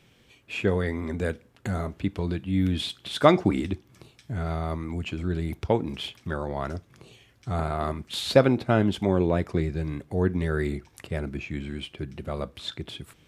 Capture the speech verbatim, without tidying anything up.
showing that uh, people that use skunkweed, um, which is really potent marijuana, um, seven times more likely than ordinary cannabis users to develop schizo-